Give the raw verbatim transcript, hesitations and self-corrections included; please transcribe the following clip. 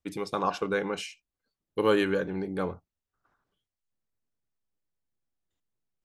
بيتي مثلا عشر دقايق مشي، قريب يعني من الجامعة.